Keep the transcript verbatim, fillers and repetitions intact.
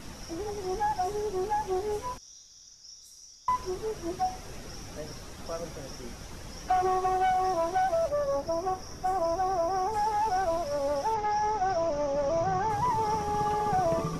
Parang